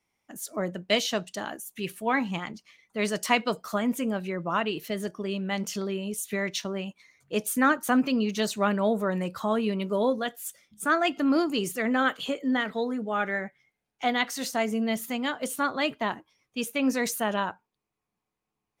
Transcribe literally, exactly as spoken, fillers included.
or the bishop does beforehand. There's a type of cleansing of your body, physically, mentally, spiritually. It's not something you just run over and they call you and you go, oh, let's, it's not like the movies. They're not hitting that holy water and exercising this thing out. It's not like that. These things are set up.